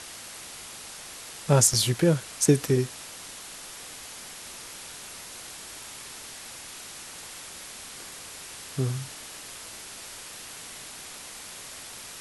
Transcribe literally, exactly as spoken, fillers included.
Ah, c'est super. C'était. Mhm.